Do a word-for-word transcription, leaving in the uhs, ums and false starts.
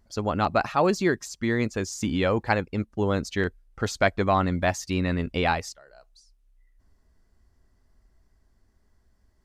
and whatnot, but how has your experience as C E O kind of influenced your perspective on investing in an A I startup?